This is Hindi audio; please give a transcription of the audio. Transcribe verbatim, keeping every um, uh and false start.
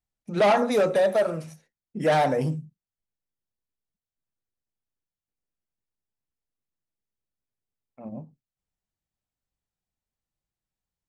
ब्लॉन्ड भी होते हैं पर यहाँ नहीं। हम्म।